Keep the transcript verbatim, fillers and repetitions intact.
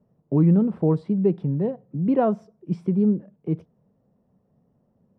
oyunun force feedback'inde biraz istediğim etki